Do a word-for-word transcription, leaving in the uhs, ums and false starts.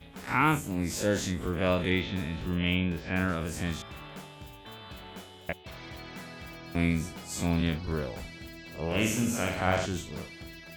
constantly searching for validation and to remain the center of attention. Sonia Brill, a licensed psychiatrist with